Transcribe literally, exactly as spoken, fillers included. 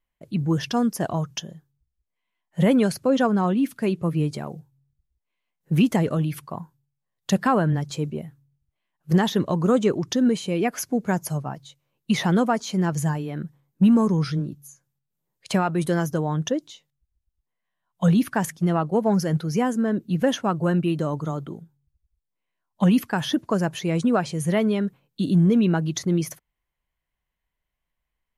i błyszczące oczy. Renio spojrzał na Oliwkę i powiedział: Witaj, Oliwko. Czekałem na ciebie. W naszym ogrodzie uczymy się, jak współpracować i szanować się nawzajem, mimo różnic. Chciałabyś do nas dołączyć? Oliwka skinęła głową z entuzjazmem i weszła głębiej do ogrodu. Oliwka szybko zaprzyjaźniła się z Reniem i innymi magicznymi stworzeniami.